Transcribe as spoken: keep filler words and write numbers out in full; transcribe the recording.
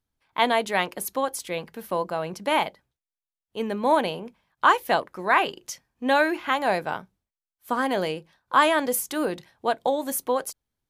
and I drank a sports drink before going to bed. In the morning, I felt great. No hangover. Finally, I understood what all the sports